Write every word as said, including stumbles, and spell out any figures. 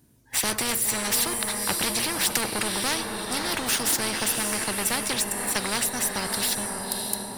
Соответственно, суд определил, что Уругвай не нарушил своих основных обязательств согласно статусу.